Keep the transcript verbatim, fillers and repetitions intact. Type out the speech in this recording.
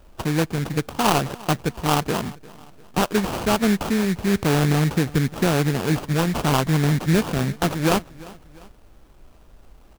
to look into the cause of the problem. At least seventeen people are known to have been killed and at least one child remains missing as well.